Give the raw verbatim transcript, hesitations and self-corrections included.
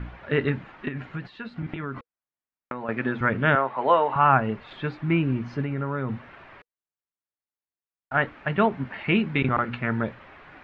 If, if it's just me recording like it is right now, hello, hi, it's just me sitting in a room. I, I don't hate being on camera.